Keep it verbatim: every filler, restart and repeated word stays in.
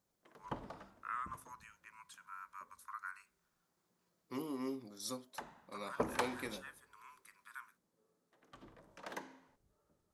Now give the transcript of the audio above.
انا فاضي وجيم ماتش ب- ب- بتفرج عليه. امم بالظبط. انا حرفيا انا كده. شايف ان ممكن بيراميدز